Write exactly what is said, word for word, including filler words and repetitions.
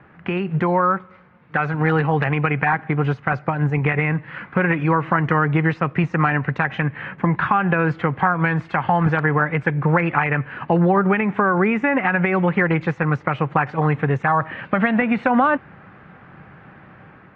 gate door doesn't really hold anybody back. People just press buttons and get in. Put it at your front door. Give yourself peace of mind and protection. From condos to apartments to homes everywhere, it's a great item. Award-winning for a reason and available here at H S N with special flex only for this hour. My friend, thank you so much.